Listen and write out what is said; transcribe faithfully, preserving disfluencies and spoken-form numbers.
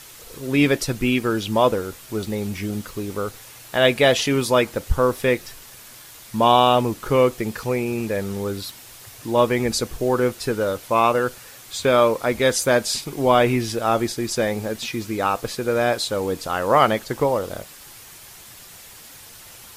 Leave It to Beaver's mother was named June Cleaver. And I guess she was like the perfect mom who cooked and cleaned and was loving and supportive to the father. So I guess that's why he's obviously saying that she's the opposite of that. So it's ironic to call her that.